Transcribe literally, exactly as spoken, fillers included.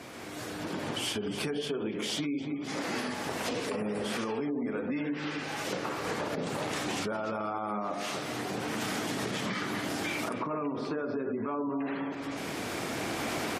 של קשר רגשי של הורים עם ילדים, ועל ה... על כל הנושא הזה דיברנו